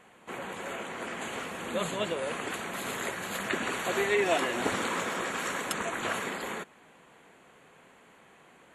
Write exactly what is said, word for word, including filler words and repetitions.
要说什么？他别这个人。